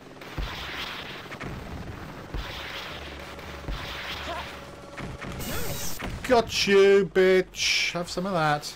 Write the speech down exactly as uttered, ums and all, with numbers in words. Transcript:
Nice. Got you, bitch. Have some of that.